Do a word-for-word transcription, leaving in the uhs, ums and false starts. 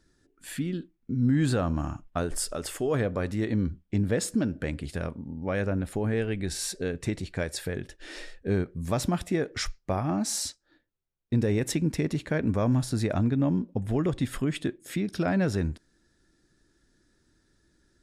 viel mühsamer als, als vorher bei dir im Investmentbanking. Da war ja dein vorheriges äh, Tätigkeitsfeld. Äh, was macht dir Spaß in der jetzigen Tätigkeit und warum hast du sie angenommen, obwohl doch die Früchte viel kleiner sind?